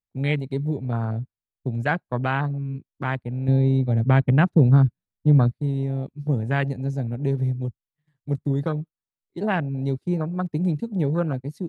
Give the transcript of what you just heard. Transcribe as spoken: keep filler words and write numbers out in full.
nghe những cái vụ mà thùng rác có ba ba cái nơi gọi là ba cái nắp thùng ha, nhưng mà khi ờ, mở ra nhận ra rằng nó đều về một một túi không. Ý là nhiều khi nó mang tính hình thức nhiều hơn là cái sự